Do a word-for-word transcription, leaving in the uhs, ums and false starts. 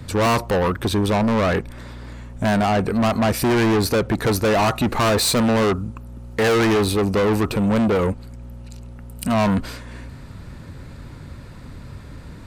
Rothbard because he was on the right. And I, my, my theory is that because they occupy similar areas of the Overton window, um,